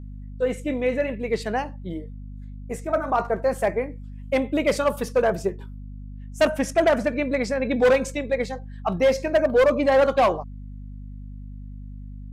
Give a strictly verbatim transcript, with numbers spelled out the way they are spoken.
तो इसकी major implication है ये। इसके बाद हम बात करते हैं second, implication of fiscal deficit. Sir fiscal deficit की इंप्लीकेशन यानी कि बोरोइंग्स की इंप्लीकेशन। अब देश के अंदर अगर बोरो की जाएगा तो क्या होगा,